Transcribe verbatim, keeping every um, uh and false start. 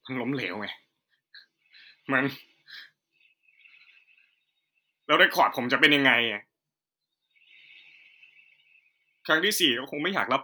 มันล้มเหลวไงมันแล้วเรคคอร์ดผมจะเป็นยังไงอ่ะครั้งที่สี่ก็คงไม่อยากรับ